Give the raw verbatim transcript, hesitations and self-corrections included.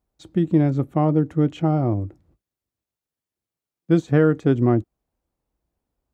speaking as a father to a child. This heritage, my